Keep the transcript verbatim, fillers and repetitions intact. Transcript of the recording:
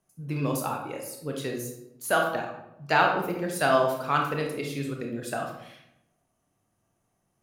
the most obvious, which is self-doubt. Doubt within yourself, confidence issues within yourself.